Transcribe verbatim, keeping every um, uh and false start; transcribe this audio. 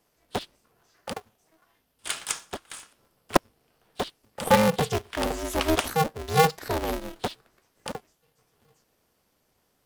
Ne t'inquiète pas, vous avez tra- bien travaillé.